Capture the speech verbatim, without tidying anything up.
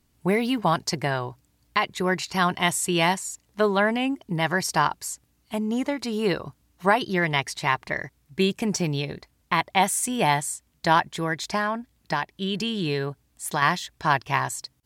Where you want to go. At Georgetown S C S, the learning never stops. And neither do you. Write your next chapter. Be continued at scs.georgetown.edu slash podcast.